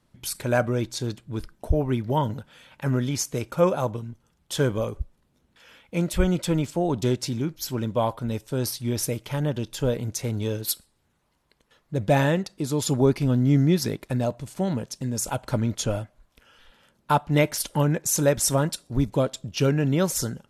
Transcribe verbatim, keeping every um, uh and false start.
collaborated with Cory Wong and released their co-album, Turbo. In twenty twenty-four, Dirty Loops will embark on their first U S A-Canada tour in ten years. The band is also working on new music and they'll perform it in this upcoming tour. Up next on Celeb Savant, we've got Jonah Nielsen